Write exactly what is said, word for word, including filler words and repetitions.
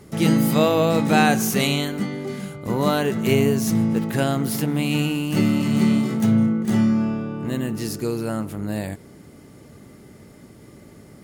Looking for by saying what it is that comes to me, and then it just goes on from there.